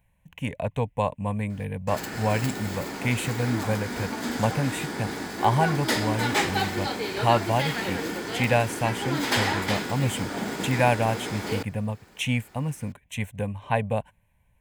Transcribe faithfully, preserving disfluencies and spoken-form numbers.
ꯀꯤ ꯑꯇꯣꯞꯄ ꯃꯃꯤꯡ ꯂꯩꯔꯕ ꯄꯨꯋꯥꯔꯤ ꯏꯕ ꯀꯦꯁꯥꯚꯟ ꯚꯦꯂꯨꯊꯥꯠ, ꯃꯊꯪꯁꯤꯠꯅ ꯑꯍꯥꯟꯕ ꯄꯨꯋꯥꯔꯤ ꯏꯔꯤꯕ ꯈꯥ ꯚꯥꯔꯠꯀꯤ ꯆꯤꯔꯥ ꯁꯥꯁꯟ ꯇꯧꯔꯤꯕ ꯑꯃꯁꯨꯡ ꯆꯤꯔꯥ ꯔꯥꯖꯅꯤꯇꯤꯒꯤꯗꯃꯛ ꯆꯤꯐ ꯑꯃꯁꯨꯡ ꯆꯤꯐꯗꯝ ꯍꯥꯏꯕ